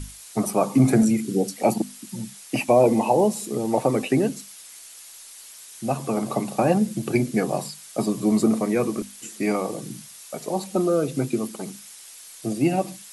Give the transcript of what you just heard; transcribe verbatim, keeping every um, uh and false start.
Und zwar intensiv gewürzt. Also ich war im Haus, äh, auf einmal klingelt, Nachbarin kommt rein und bringt mir was. Also so im Sinne von, ja, du bist hier ähm, als Ausländer, ich möchte dir was bringen. Und sie hat